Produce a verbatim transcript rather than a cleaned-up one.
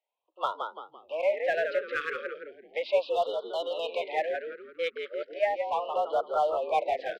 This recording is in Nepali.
धेरै चलचित्रहरू विशेष गरी एनिमेटेडहरू एक भुतिया साउन्ड प्रयोग गर्दछ।